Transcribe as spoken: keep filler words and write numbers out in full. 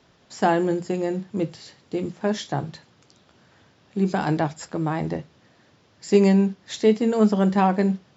Psalmen singen mit dem Verstand. Liebe Andachtsgemeinde, Singen steht in unseren Tagen